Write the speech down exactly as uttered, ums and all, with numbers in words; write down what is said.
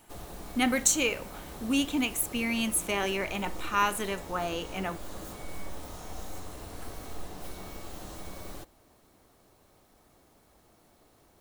Number two, we can experience failure in a positive way, in a